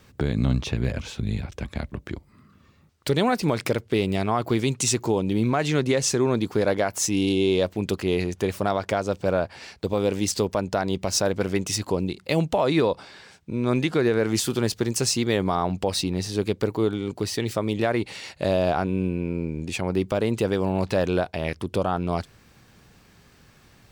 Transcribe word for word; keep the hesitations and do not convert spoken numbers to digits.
non c'è verso di attaccarlo più. Torniamo un attimo al Carpegna, no? A quei venti secondi. Mi immagino di essere uno di quei ragazzi appunto che telefonava a casa per, dopo aver visto Pantani passare per venti secondi. E un po' io non dico di aver vissuto un'esperienza simile, ma un po' sì, nel senso che per quelle questioni familiari eh, an, diciamo dei parenti avevano un hotel, eh, tuttora hanno